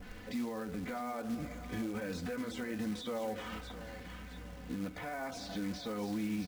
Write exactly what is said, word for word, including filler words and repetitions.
You are the God who has demonstrated himself in the past, and so we